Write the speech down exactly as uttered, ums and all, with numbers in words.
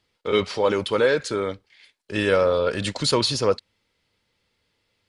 euh, pour aller aux toilettes. euh, et, euh, et du coup, ça aussi, ça va